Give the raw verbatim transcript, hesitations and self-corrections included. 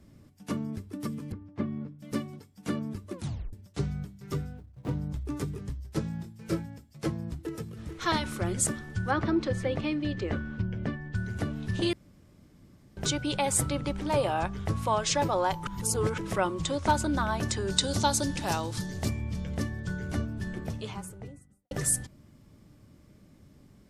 Hi friends, welcome to C K Video. Here's G P S D V D player for Chevrolet Cruze from two thousand nine to two thousand twelve. It has been six